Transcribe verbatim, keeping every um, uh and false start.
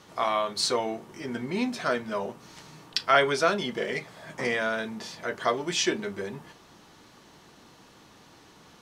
Um, so in the meantime though, I was on eBay, and I probably shouldn't have been.